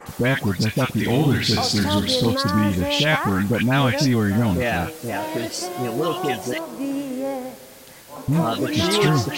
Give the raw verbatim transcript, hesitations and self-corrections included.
backwards. I thought the older sisters were supposed to be the chaperone, but now I see where you're going. Yeah, yeah, because, you know, little kids... Uh, but she is,